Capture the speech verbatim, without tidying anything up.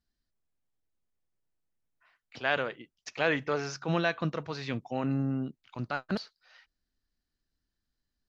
Claro, y, claro, y entonces es como la contraposición con, con Thanos.